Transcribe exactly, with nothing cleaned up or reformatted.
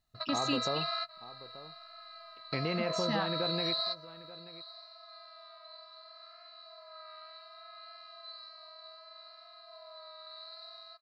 किस आप चीज बताओ। की? आप बताओ। इंडियन एयरफोर्स अच्छा। ज्वाइन करने की ज्वाइन करने की